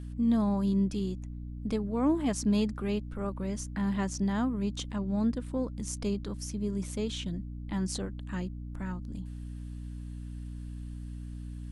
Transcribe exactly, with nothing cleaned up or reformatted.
No, indeed. The world has made great progress and has now reached a wonderful state of civilization, answered I proudly.